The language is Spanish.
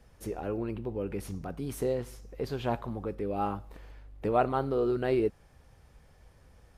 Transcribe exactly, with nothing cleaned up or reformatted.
algún equipo por el que simpatices. Eso ya es como que te va, te va armando de una idea.